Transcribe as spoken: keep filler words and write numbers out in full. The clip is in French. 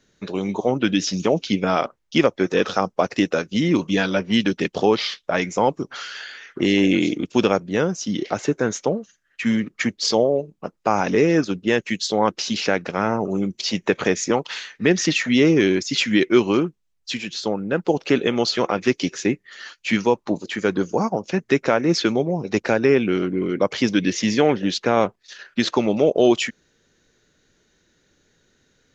prendre une grande décision qui va, qui va peut-être impacter ta vie ou bien la vie de tes proches, par exemple. Et il faudra bien, si à cet instant, tu, tu te sens pas à l'aise ou bien tu te sens un petit chagrin ou une petite dépression, même si tu es, euh, si tu es heureux, si tu te sens n'importe quelle émotion avec excès, tu vas pour, tu vas devoir en fait décaler ce moment, décaler le, le- la prise de décision jusqu'à jusqu'au moment où tu